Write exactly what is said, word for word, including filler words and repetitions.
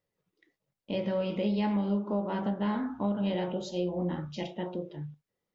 Edo ideia moduko bat da hor geratu zaiguna, txertatuta.